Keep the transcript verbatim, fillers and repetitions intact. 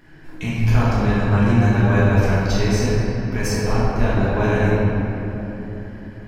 Entrato nella marina da guerra francese, prese parte alla guerra di